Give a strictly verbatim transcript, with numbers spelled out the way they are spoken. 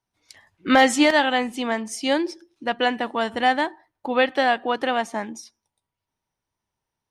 Masia de grans dimensions, de planta quadrada, coberta a quatre vessants.